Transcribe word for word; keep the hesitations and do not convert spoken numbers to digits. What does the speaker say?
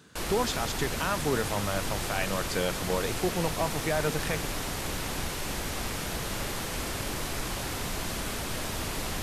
Toornstra is natuurlijk aanvoerder van, uh, van Feyenoord uh, geworden. Ik vroeg me nog af of jij dat een gek...